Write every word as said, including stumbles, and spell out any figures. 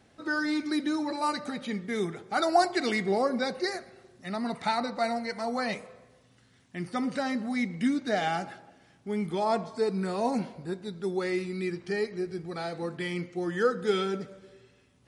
Very easily do what a lot of Christians do. I don't want you to leave, Lord, that's it. And I'm going to pout if I don't get my way. And sometimes we do that when God said, no, this is the way you need to take. This is what I've ordained for your good.